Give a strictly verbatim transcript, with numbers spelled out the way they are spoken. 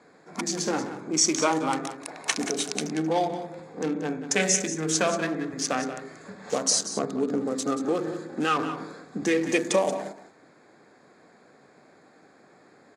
This is an easy guideline, because if you go and, and test it yourself, then you decide what's what good and what's not good. Now, the, the top